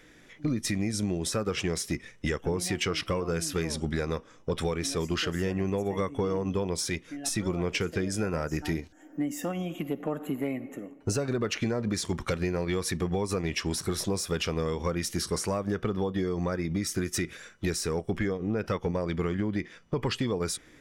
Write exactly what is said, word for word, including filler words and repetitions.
Ili cinizmu u sadašnjosti, iako osjećaš kao da je sve izgubljeno. Otvori se oduševljenju novoga koje on donosi, sigurno će te iznenaditi. Zagrebački nadbiskup kardinal Josip Bozanić uskrsno svečano euharistijsko slavlje predvodio je u Mariji Bistrici, gdje se okupio ne tako mali broj ljudi, no poštivale su